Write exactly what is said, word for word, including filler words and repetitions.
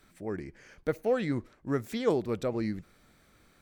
forty. Before you revealed what W